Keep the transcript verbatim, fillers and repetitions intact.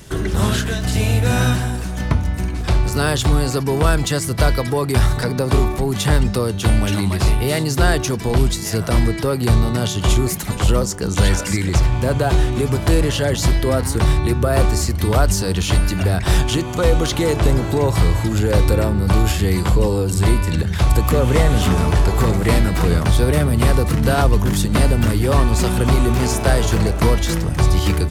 Ножка тебя. Знаешь, мы забываем часто так о Боге, когда вдруг получаем то, о чем молились. И я не знаю, что получится там в итоге, но наши чувства жестко заискрились. Да-да, либо ты решаешь ситуацию, либо эта ситуация решит тебя. Жить в твоей башке это неплохо, хуже это равнодушие и холод зрителя. В такое время живем, в такое время поем. Все время не до туда, вокруг все не до мое, но сохранили места еще для творчества. Стихи как